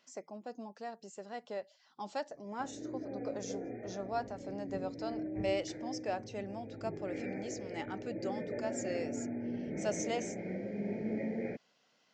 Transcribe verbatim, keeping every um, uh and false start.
C'est complètement clair. Puis c'est vrai que, en fait, moi, je trouve, donc je, je vois ta fenêtre d'Everton, mais je pense qu'actuellement, en tout cas pour le féminisme, on est un peu dedans. En tout cas, c'est, c'est- ça se laisse